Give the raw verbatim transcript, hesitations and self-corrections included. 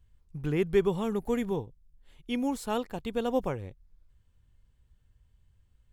Blade ব্যৱহাৰ নকৰিব। ই মোৰ ছাল কাটি পেলাব পাৰে।